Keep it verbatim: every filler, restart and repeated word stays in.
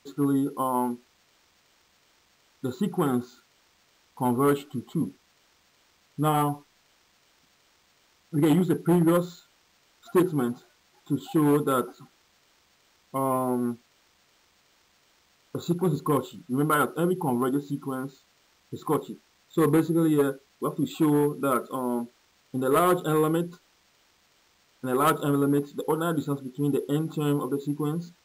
basically um, the sequence converge to two. Now we can use the previous statement to show that um, the sequence is Cauchy. Remember that every convergent sequence is Cauchy. So basically uh, we have to show that um, in the large element, in the large element, the ordinary distance between the n term of the sequence